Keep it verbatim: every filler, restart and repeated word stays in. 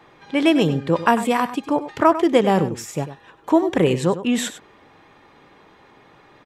l'elemento asiatico proprio della Russia, compreso il